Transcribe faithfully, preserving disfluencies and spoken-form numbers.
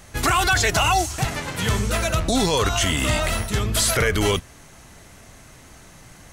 Pravda, že dal? Uhorčík. V stredu od